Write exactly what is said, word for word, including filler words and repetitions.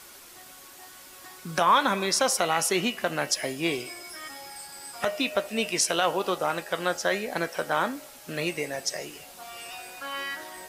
दान हमेशा सलाह से ही करना चाहिए। पति पत्नी की सलाह हो तो दान करना चाहिए, अन्यथा दान नहीं देना चाहिए।